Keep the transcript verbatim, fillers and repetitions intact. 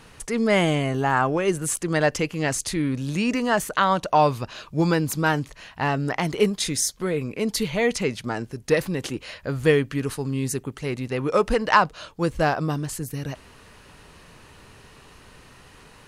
Stimela, where's the Stimela taking us to? Leading us out of Women's Month um, and into spring, into Heritage Month. Definitely a very beautiful music we played you there. We opened up with uh, Mama Sizera.